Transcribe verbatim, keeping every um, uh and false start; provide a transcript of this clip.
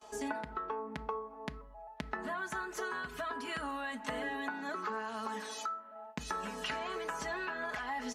That was until I found you right there in the crowd. You came into my life.